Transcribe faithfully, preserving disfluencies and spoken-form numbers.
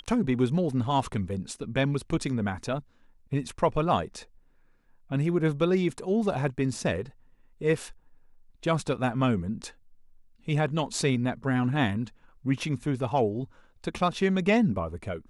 Toby was more than half convinced that Ben was putting the matter in its proper light, and he would have believed all that had been said if, just at that moment, he had not seen that brown hand reaching through the hole to clutch him again by the coat.